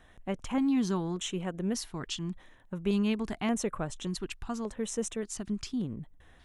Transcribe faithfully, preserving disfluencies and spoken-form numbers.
At ten years old, she had the misfortune of being able to answer questions which puzzled her sister at seventeen.